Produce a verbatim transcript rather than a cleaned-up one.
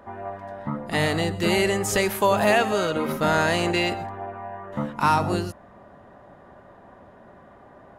and it didn't take forever to find it. I was